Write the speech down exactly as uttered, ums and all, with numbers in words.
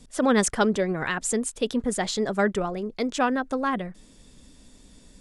Someone has come during our absence, taking possession of our dwelling and drawn up the ladder.